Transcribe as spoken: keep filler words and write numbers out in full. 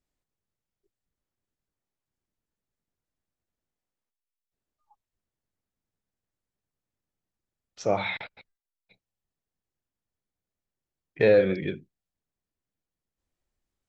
صح. جامد جدا.